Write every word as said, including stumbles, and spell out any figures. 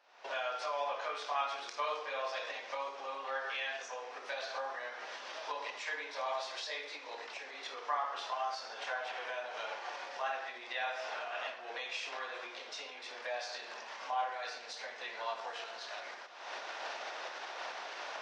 Uh, to all the co-sponsors of both bills, I think both Blue Alert and the Bulletproof Vest program will contribute to officer safety, will contribute to a prompt response in the tragic event of a line-of-duty death, uh, and will make sure that we continue to invest in modernizing and strengthening law enforcement in this country.